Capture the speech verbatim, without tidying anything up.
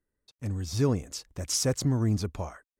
and resilience that sets Marines apart.